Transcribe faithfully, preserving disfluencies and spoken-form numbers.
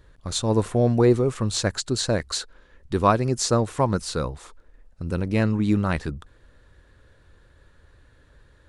I saw the form waver from sex to sex, dividing itself from itself, and then again reunited.